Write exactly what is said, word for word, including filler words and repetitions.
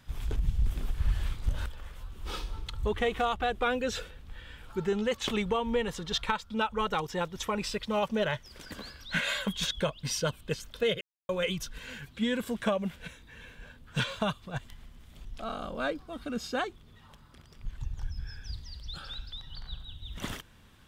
Okay, carpet bangers, within literally one minute of just casting that rod out, I had the twenty-six and a half meter. I've just got myself this thirty oh eight, beautiful common. Oh, wait. Oh, wait, what can I say?